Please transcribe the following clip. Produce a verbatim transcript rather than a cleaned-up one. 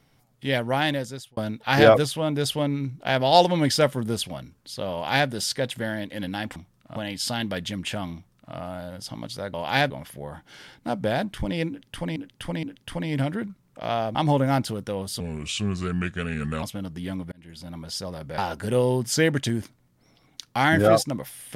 Yeah, Ryan has this one. I have yep. this one, this one. I have all of them except for this one. So I have this sketch variant in a nine point eight signed by Jim Chung. Uh, that's how much that go. I have going for. Not bad. twenty, twenty, twenty, twenty-eight hundred. Uh, I'm holding on to it, though. So oh, as soon as they make any announcement of the Young Avengers, then I'm going to sell that back. Ah, good old Sabretooth. Iron yep. Fist number